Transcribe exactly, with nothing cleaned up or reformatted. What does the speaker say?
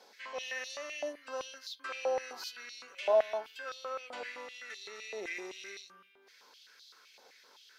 endless mercy offering.